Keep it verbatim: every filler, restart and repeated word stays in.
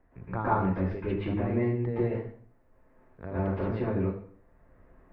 canta esplicitamente la trattazione dello